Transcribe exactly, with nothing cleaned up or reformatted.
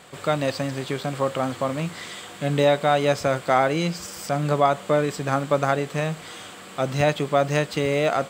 का national institution for transforming India का यह सहकारी संघवाद पर सिद्धांत पर आधारित है। अध्यक्ष, उपाध्यक्ष,